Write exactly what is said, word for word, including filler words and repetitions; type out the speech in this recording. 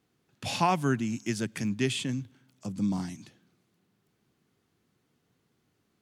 Poverty is a condition of the mind.